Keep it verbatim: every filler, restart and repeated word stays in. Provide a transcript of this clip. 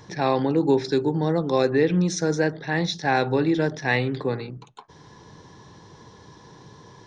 تعامل و گفتگو ما را قادر می‌سازد پنج تحولی را تعیین کنیم.